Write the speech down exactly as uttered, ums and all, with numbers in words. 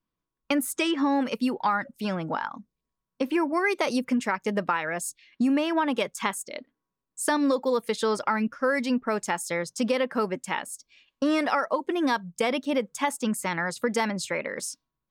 And stay home if you aren't feeling well. If you're worried that you've contracted the virus, you may want to get tested. Some local officials are encouraging protesters to get a COVID test and are opening up dedicated testing centers for demonstrators.